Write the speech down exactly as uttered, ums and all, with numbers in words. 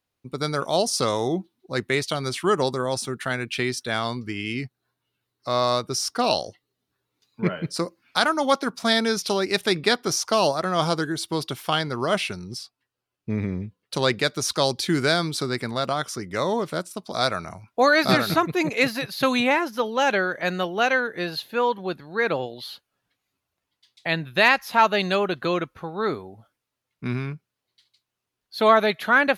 but then they're also like based on this riddle, they're also trying to chase down the uh, the skull. Right. So I don't know what their plan is to like, if they get the skull, I don't know how they're supposed to find the Russians mm-hmm. to like get the skull to them so they can let Oxley go. If that's the plan, I don't know. Or is there something, is it, so he has the letter and the letter is filled with riddles and that's how they know to go to Peru. Mm-hmm. So are they trying to